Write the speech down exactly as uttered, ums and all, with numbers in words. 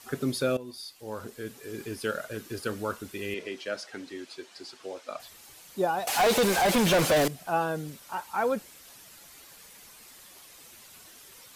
market themselves, or is there is there work that the A A H S can do to, to support that? Yeah, I, I can I can jump in. Um, I, I would